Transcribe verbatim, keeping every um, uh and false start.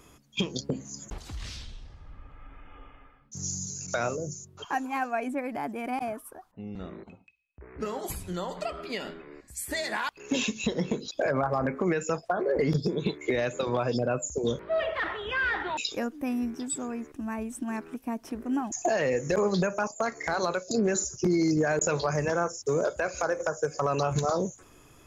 Fala. A minha voz verdadeira é essa. Não. Não, não, tropinha. Será? É, mas lá no começo eu falei que essa voz não era sua. Eu tenho dezoito, mas não é aplicativo, não. É, deu, deu pra sacar lá no começo que essa voz não era sua. Até falei pra você falar normal.